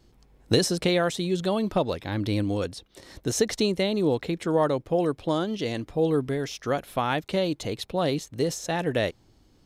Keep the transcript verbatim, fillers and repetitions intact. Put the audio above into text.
This is K R C U's Going Public. I'm Dan Woods. The sixteenth annual Cape Girardeau Polar Plunge and Polar Bear Strut five K takes place this Saturday.